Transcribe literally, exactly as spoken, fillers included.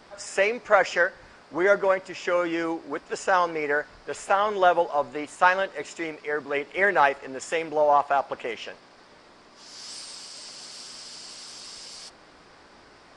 Same pressure. We are going to show you with the sound meter the sound level of the Silent Extreme Air Blade Air Knife in the same blow-off application.